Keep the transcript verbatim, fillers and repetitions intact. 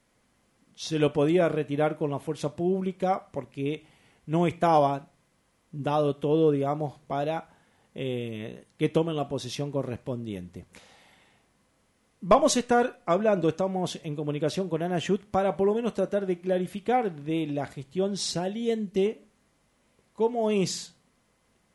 se lo podía retirar con la fuerza pública porque no estaba dado todo, digamos, para eh, que tomen la posición correspondiente. Vamos a estar hablando, estamos en comunicación con Ana Yut para por lo menos tratar de clarificar de la gestión saliente cómo es